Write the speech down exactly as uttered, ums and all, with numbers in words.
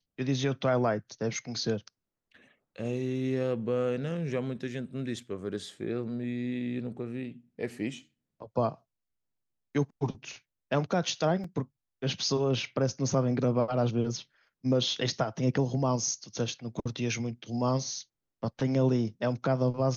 Eu dizia o Twilight, deves conhecer. Aí, ah, bem, não, já muita gente me disse para ver esse filme e nunca vi. É fixe? Opa, eu curto. É um bocado estranho porque as pessoas parece que não sabem gravar às vezes, mas aí está, tem aquele romance. Tu disseste que não curtias muito de romance, pá, tem ali, é um bocado a base